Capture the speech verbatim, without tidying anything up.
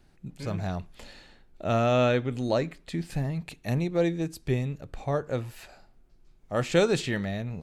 somehow. Mm. Uh, I would like to thank anybody that's been a part of our show this year, man.